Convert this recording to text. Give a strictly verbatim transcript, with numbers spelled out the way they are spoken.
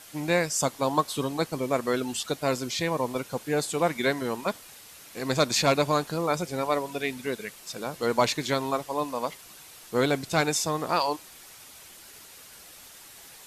de saklanmak zorunda kalıyorlar. Böyle muska tarzı bir şey var. Onları kapıya asıyorlar, giremiyor onlar. E, mesela dışarıda falan kalırlarsa canavar bunları indiriyor direkt mesela. Böyle başka canlılar falan da var. Böyle bir tanesi sana... Ha, on...